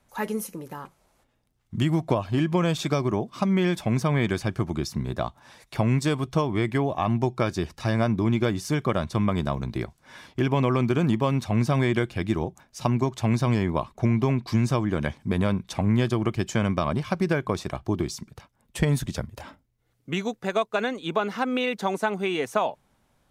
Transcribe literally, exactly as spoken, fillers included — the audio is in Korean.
곽인숙입니다. 미국과 일본의 시각으로 한미일 정상회의를 살펴보겠습니다. 경제부터 외교, 안보까지 다양한 논의가 있을 거란 전망이 나오는데요. 일본 언론들은 이번 정상회의를 계기로 삼국 정상회의와 공동 군사훈련을 매년 정례적으로 개최하는 방안이 합의될 것이라 보도했습니다. 최인수 기자입니다. 미국 백악관은 이번 한미일 정상회의에서